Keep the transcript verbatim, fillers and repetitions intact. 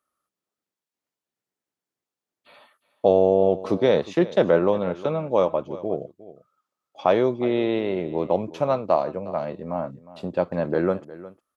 어, 그게 실제 멜론을 쓰는 거여가지고, 과육이 뭐 넘쳐난다, 이 정도는 아니지만, 진짜 그냥 멜론